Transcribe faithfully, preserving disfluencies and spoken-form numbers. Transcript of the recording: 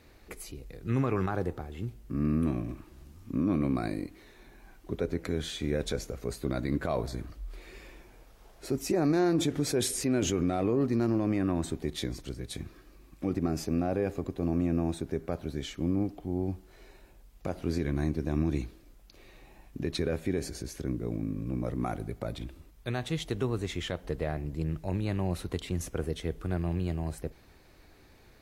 Numărul mare de pagini? Nu, nu numai, cu toate că și aceasta a fost una din cauze. Soția mea a început să-și țină jurnalul din anul o mie nouă sute cincisprezece. Ultima însemnare a făcut-o în o mie nouă sute patruzeci și unu, cu patru zile înainte de a muri. Deci era firesc să se strângă un număr mare de pagini. În acești douăzeci și șapte de ani, din o mie nouă sute cincisprezece până în o mie nouă sute